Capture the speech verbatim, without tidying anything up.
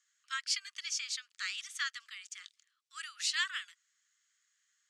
ഭക്ഷണത്തിന് ശേഷം തൈര് സാദം കഴിച്ചാൽ ഒരു ഉഷാറാണ്.